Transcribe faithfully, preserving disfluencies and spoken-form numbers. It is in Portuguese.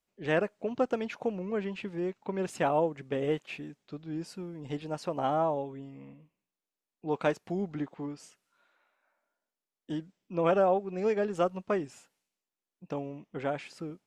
já era completamente comum a gente ver comercial de bet, tudo isso em rede nacional, em locais públicos, e não era algo nem legalizado no país. Então, eu já acho isso